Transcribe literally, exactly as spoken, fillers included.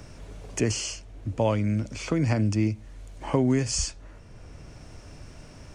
Dull boen llwyn hendi, mhowys,